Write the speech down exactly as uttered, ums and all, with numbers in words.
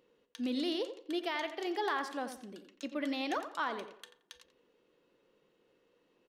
Milli, నీ character ఇంకా లాస్ట్లో వస్తుంది. ఇప్పుడు నేను ఆలివ్.